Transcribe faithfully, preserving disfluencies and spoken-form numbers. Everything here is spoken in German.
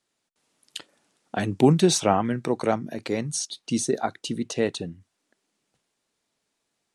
Ein buntes Rahmenprogramm ergänzt diese Aktivitäten.